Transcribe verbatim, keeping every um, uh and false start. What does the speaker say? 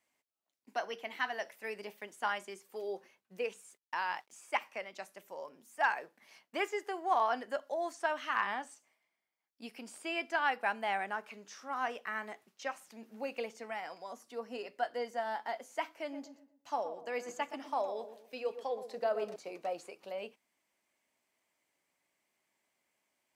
but we can have a look through the different sizes for this uh, second adjuster form. So this is the one that also has, you can see a diagram there, and I can try and just wiggle it around whilst you're here, but there's a, a second pole. There is a second hole for your poles to go into, basically.